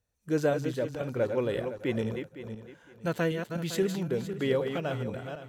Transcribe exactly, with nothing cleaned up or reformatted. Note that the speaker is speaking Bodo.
गोजाम बिजाब फानग्रा गलाया बेनोमोन, नाथाय बिसोर बुंदों बेयाव फाना होनना।